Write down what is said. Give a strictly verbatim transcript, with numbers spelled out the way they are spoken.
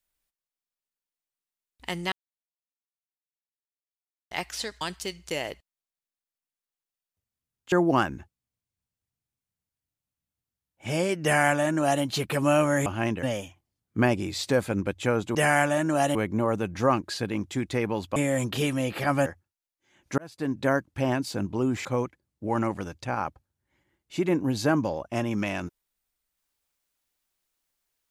And now excerpt Wanted Dead. Chapter one. Hey, darling, why don't you come over behind her? Hey. Maggie stiffened but chose to darling, why don't you ignore the drunk sitting two tables behind here and keep me company. Dressed in dark pants and blue coat worn over the top, she didn't resemble any man